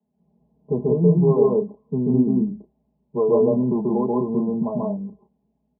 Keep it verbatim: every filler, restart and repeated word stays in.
The same words, indeed, were running through both women's minds.